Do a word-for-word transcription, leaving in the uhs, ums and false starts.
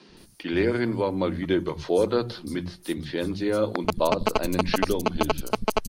Die Lehrerin war mal wieder überfordert mit dem Fernseher und bat einen Schüler um Hilfe.